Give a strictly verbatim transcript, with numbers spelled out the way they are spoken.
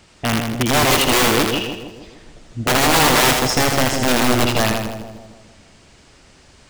and the English language, then I would like to sentence the English language.